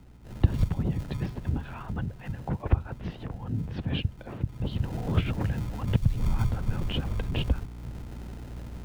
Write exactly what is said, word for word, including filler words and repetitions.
Das Projekt ist im Rahmen einer Kooperation zwischen öffentlichen Hochschulen und privater Wirtschaft entstanden.